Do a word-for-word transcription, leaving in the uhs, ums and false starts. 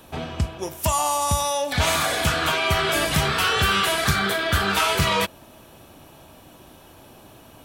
will fall.